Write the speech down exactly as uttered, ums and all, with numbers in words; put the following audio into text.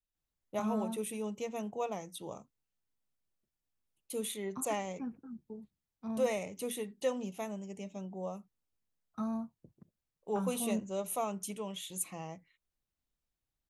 然后我啊，就是用电饭锅来做，就是哦，在，电饭锅。嗯对，就是蒸米饭的那个电饭锅，嗯，我会然后呢？选择放几种食材，